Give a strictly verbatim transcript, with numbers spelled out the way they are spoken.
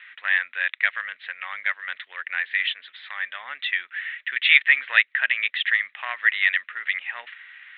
plan that governments and non-governmental organizations have signed on to to achieve things like cutting extreme poverty and improving health.